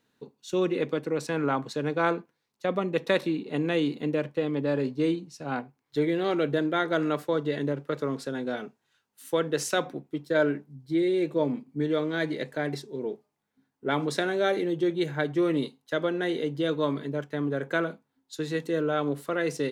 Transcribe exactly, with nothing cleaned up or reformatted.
soodi e Petrosen lampo Sénégal caɓanɗe tati e nayi e nder temedere jeyi sahal joginoɗo dendagal nafooje e nder Petron Sénégal fodde sappo piccal jeegom million-ŋaji e kalis euro laamu Sénégal ina jogi ha joni caɓannayi e jeegom e nder temedere kala société laamu Faraysé